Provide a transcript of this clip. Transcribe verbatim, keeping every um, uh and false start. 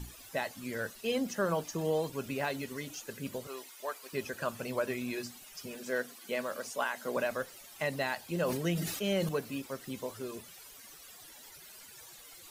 that your internal tools would be how you'd reach the people who work with you at your company, whether you use Teams or Yammer or Slack or whatever, and that, you know, LinkedIn would be for people who